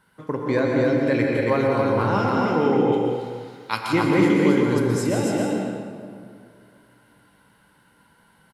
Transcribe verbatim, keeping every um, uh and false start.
propiedad intelectual normal o aquí en México en especial.